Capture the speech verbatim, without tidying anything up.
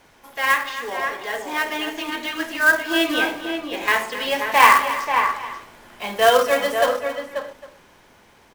Factual. It doesn't have anything to do with your opinion. It has to be a fact. And those are the